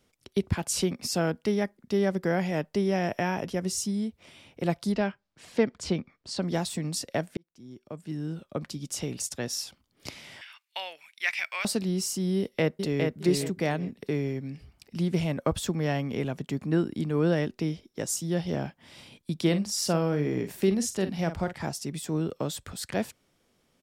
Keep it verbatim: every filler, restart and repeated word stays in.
et par ting. Så det jeg, det, jeg vil gøre her, det er, at jeg vil sige, eller give dig fem ting, som jeg synes er vigtige at vide om digital stress. Og jeg kan også lige sige, at, øh, at hvis du gerne øh, lige vil have en opsummering, eller vil dykke ned i noget af alt det, jeg siger her igen, så øh, findes den her podcast-episode også på skrift.